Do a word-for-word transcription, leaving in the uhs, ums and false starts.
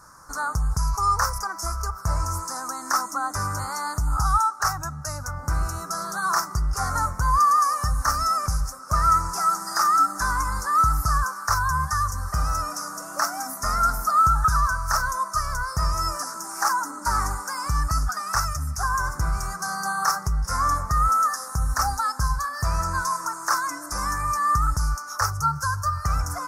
Who's gonna take your place? There ain't nobody better. Oh, baby, baby, we belong together, baby. So rock your love, I love so fun of me. It's still so hard to believe. Come back, baby, please, 'cause we belong together. Who am I gonna lean on when times get rough? Who's gonna talk to me?